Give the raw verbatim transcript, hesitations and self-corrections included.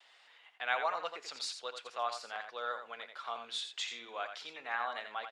And I want to look at some splits with Austin Ekeler when it comes to uh, Keenan Allen and Mike